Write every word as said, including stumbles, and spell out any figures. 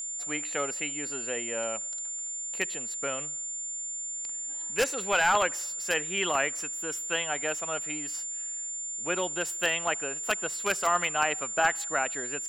Last week showed us he uses a uh, kitchen spoon. This is what Alex said he likes. It's this thing, I guess, I don't know if he's whittled this thing, like the, it's like the Swiss Army knife of back scratchers. It's